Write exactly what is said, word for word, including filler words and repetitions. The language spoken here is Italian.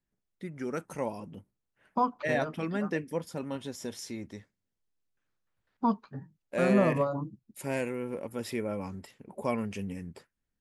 Ti giuro, è croato. Ok, È attualmente ok, in forza al Manchester City. ok. Allora Eh, vai. fer- fa- sì, vai avanti. Qua non c'è niente.